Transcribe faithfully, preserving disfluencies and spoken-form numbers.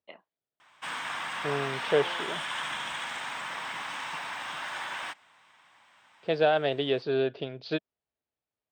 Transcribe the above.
嗯，确实。天使爱美丽也是挺知